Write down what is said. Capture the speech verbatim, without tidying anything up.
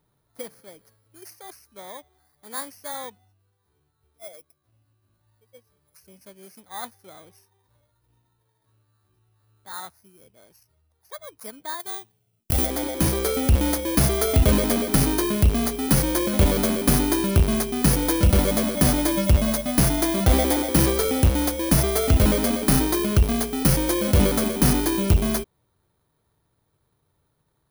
different. He's so small, and I'm so big. It seems like using Arthros. Battlefield it is. Is that a gym battle?